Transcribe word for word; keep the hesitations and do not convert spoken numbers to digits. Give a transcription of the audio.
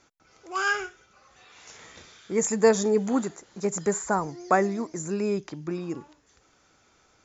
если даже не будет я тебя сам полью из лейки блин